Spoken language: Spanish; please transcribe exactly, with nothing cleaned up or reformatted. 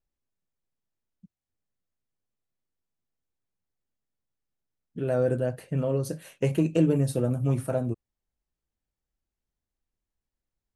La verdad que no lo sé. Es que el venezolano es muy farandulero.